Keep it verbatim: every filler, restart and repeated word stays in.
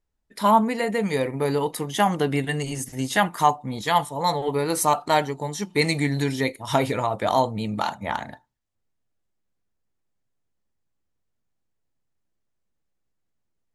Tahammül edemiyorum. Böyle oturacağım da birini izleyeceğim, kalkmayacağım falan. O böyle saatlerce konuşup beni güldürecek. Hayır abi, almayayım ben yani.